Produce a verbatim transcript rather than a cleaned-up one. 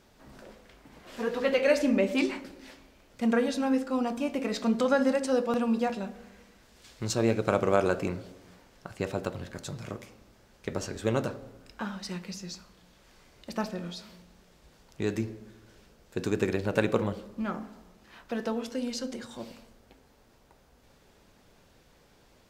¿Pero tú qué te crees, imbécil? Te enrollas una vez con una tía y te crees con todo el derecho de poder humillarla. No sabía que para probar latín hacía falta poner cachondo a Rocky. ¿Qué pasa, que sube nota? Ah, o sea, ¿qué es eso? Estás celoso. ¿Y de ti? ¿Pero tú qué te crees, Natalie Portman? No, pero te gusto y eso te jode.